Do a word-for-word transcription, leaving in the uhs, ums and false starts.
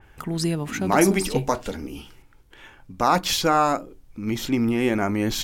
Majú byť opatrní. Báť sa, myslím, nie je na mieste.